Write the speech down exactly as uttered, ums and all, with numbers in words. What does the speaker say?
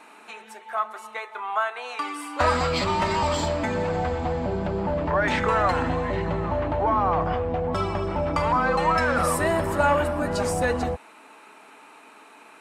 To confiscate the monies. Right scrum. Wow. My will. Send flowers, but you said you